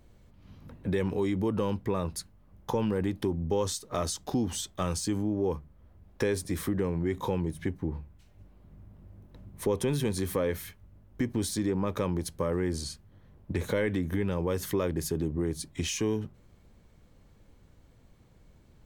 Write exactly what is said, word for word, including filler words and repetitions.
dem oyibo don plant come ready to burst as coups and civil war test the freedom wey come with people. For twenty twenty-five, people still dey mark am with parades. Dey carry the green and white flag dey celebrate. E show